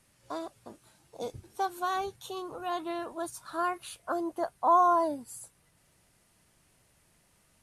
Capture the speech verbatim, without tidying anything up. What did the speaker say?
Uh, the Viking rudder was harsh on the oars.